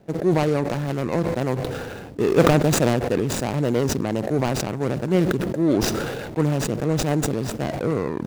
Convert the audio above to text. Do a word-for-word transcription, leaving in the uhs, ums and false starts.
kuva, jonka hän on ottanut, joka on tässä näyttelyssä hänen ensimmäinen kuvansa on vuodelta tuhatyhdeksänsataaneljäkymmentäkuusi, kun hän sieltä Los Angelesista